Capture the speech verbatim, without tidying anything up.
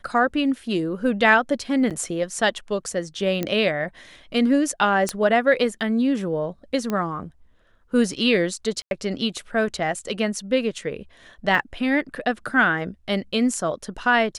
carping few who doubt the tendency of such books as Jane Eyre, in whose eyes whatever is unusual is wrong, whose ears detect in each protest against bigotry, that parent of crime and insult to piety,